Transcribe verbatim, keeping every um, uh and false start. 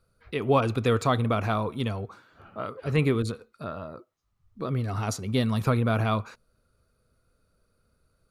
It was, but they were talking about how, you know, uh, I think it was, uh, Amin Elhassan again, like talking about how